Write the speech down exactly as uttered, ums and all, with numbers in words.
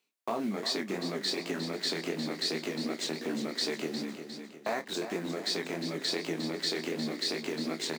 Mexican, Mexican, Mexican, Mexican, Mexican, Mexican, Mexican, Mexican, Mexican, Mexican, Mexican, Mexican,